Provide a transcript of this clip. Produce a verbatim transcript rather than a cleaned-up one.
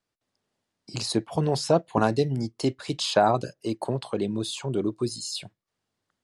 Il se prononça pour l'indemnité Pritchard et contre les motions de l'opposition.